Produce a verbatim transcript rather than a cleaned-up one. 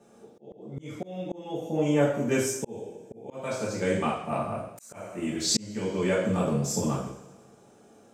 日本語の翻訳ですと、私たちが今使っている新共同訳などもそうなんです。